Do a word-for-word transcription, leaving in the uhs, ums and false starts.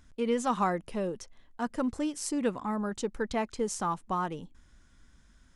It is a hard coat, a complete suit of armor to protect his soft body.